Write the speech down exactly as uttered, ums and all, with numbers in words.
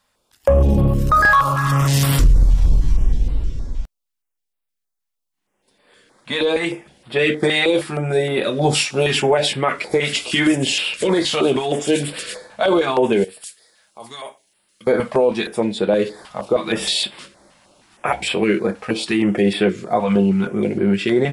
G'day, J P here from the illustrious Westmac H Q in sunny sunny Bolton. How are we all doing? I've got a bit of a project on today. I've got this absolutely pristine piece of aluminium that we're going to be machining.